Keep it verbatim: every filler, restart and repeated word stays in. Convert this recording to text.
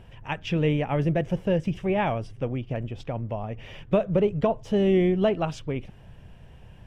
Actually, I was in bed for thirty-three hours for the weekend just gone by, but but it got to late last week.